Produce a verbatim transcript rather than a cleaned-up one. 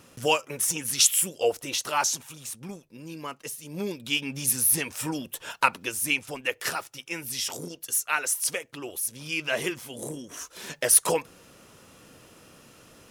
Wolken ziehen sich zu, auf den Straßen fließt Blut. Niemand ist immun gegen diese Sinnflut. Abgesehen von der Kraft, die in sich ruht, ist alles zwecklos, wie jeder Hilferuf. Es kommt